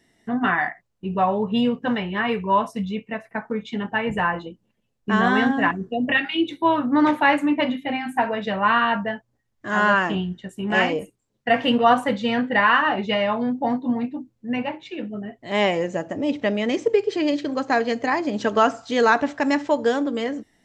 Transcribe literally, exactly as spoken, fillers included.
no mar. Igual o rio também. Ah, eu gosto de ir para ficar curtindo a paisagem e não Ah, entrar. Então, para mim, tipo, não faz muita diferença água gelada, água ah, quente, assim, mas é. para quem gosta de entrar, já é um ponto muito negativo, né? É, exatamente. Pra mim, eu nem sabia que tinha gente que não gostava de entrar, gente. Eu gosto de ir lá pra ficar me afogando mesmo.